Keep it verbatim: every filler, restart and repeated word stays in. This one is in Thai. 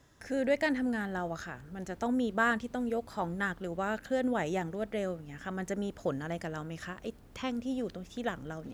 คือด้วยการทำงานเราอะค่ะมันจะต้องมีบ้างที่ต้องยกของหนักหรือว่าเคลื่อนไหวอย่างรวดเร็วอย่างเงี้ยค่ะมันจะมีผลอะไรกับเราไหมคะไอ้แท่งที่อยู่ตรงที่หลังเราเนี่ย